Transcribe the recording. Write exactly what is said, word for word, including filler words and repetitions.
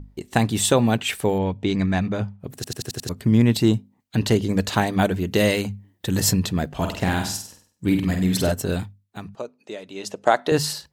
thank you so much for being a member of the community and taking the time out of your day to listen to my podcast, read my newsletter, and put the ideas to practice.